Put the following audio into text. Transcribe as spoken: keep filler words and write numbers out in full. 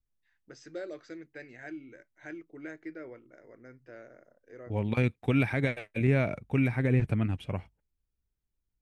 بس بقى الاقسام التانية، هل هل كلها كده ولا ولا انت ايه رايك في الموضوع؟ والله كل حاجه ليها كل حاجه ليها ثمنها بصراحه.